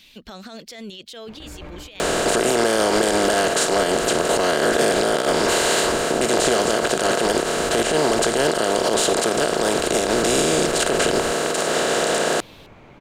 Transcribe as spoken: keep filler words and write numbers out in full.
彭亨、珍妮州一席不选。For email min-max length required, and um, we can see all that with the documentation. Once again, I will also put that link in the description.